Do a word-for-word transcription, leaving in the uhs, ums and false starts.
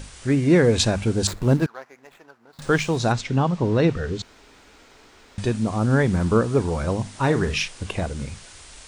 Three years after the splendid recognition of Miss Herschel's astronomical labors, did an honorary member of the Royal Irish Academy.